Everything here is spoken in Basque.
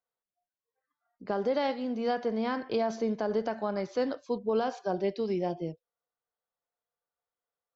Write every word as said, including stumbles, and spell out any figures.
Galdera egin didatenean ea zein taldetakoa naizen futbolaz galdetu didate.